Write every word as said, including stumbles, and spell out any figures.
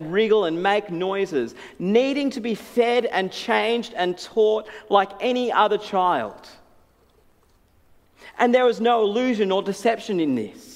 wriggle and make noises, needing to be fed and changed and taught like any other child. And there was no illusion or deception in this.